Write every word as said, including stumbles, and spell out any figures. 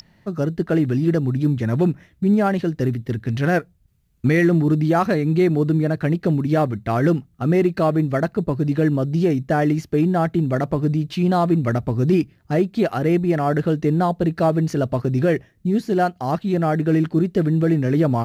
கருத்துக்களை வெளியிட முடியும் எனவும் விஞ்ஞானிகள் தெரிவித்திருக்கின்றனர். மேலும் உறுதியாக எங்கே மோதும் என கணிக்க முடியாவிட்டாலும் அமெரிக்காவின் வடக்கு பகுதிகள், மத்திய இத்தாலி, ஸ்பெயின் நாட்டின் வடபகுதி, சீனாவின் வடபகுதி, ஐக்கிய அரேபிய நாடுகள், தென்னாப்பிரிக்காவின் சில பகுதிகள், நியூசிலாந்து ஆகிய நாடுகளில் குறித்த விண்வெளி நிலையமான